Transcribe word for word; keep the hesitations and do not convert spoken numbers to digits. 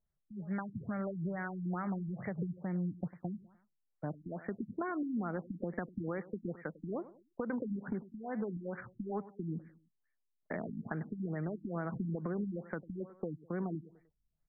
מה הטכנולוגיה, מה המערכת בעצם עושה? והפלאשת בכלל, מערכת הייתה פורצת לשתיות, קודם כל מוכניסו את זה דרך פורצים. אנחנו באמת, אנחנו מדברים על לשתיות כעשרים אלף